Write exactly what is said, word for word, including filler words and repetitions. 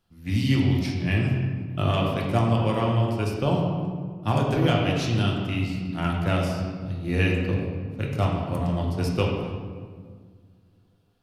Výlučne fekálno-orálnou cestou, ale drvivá väčšina tých nákaz je to fekálno-orálnou cestou.